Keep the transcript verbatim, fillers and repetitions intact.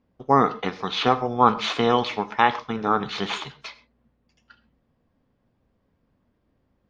work, and for several months sales were practically non-existent.